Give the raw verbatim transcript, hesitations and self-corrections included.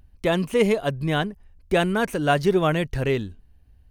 त्यांचे हे अज्ञान त्यांनाच लाजिरवाणे ठरेल.